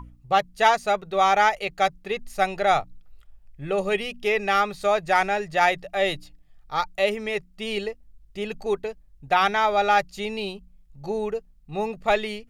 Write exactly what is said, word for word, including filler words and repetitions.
बच्चासभ द्वारा एकत्रित संग्रह, लोहड़ी के नामसँ जानल जाइत अछि आ एहिमे तिल, तिलकुट, दानावला चीनी, गुड़, मूंगफली